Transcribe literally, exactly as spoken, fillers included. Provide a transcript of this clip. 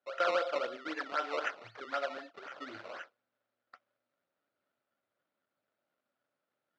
tocaba para vivir en aguas extremadamente frías.